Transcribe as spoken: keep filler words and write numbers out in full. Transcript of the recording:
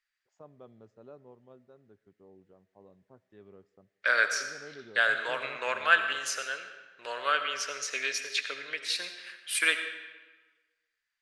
Bıraksam ben mesela normalden de kötü olacağım falan tak diye bıraksam. Evet. Yani norm- normal bir insanın normal bir insanın seviyesine çıkabilmek için sürekli